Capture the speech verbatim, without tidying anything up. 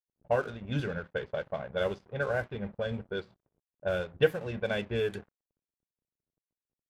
part of the user interface, I find, that I was interacting and playing with this uh, differently than I did